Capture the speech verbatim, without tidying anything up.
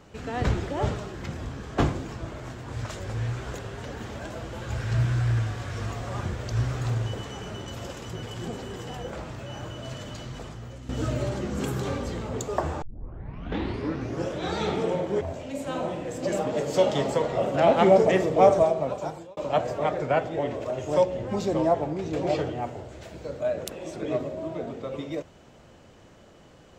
Liga, liga. It's okay, it's okay. Now up to this point, up, up to that point, it's okay. Mwisho ni hapo, mwisho ni hapo.